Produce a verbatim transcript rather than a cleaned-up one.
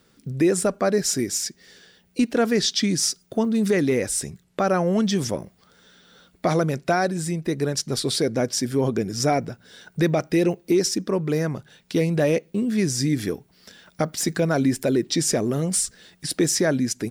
desaparecesse. E travestis, quando envelhecem, para onde vão? Parlamentares e integrantes da sociedade civil organizada debateram esse problema, que ainda é invisível. A psicanalista Letícia Lanz, especialista em